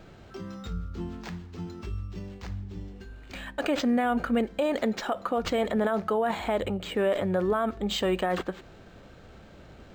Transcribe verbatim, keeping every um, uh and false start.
Okay, so now I'm coming in and top coating, and then I'll go ahead and cure it in the lamp and show you guys the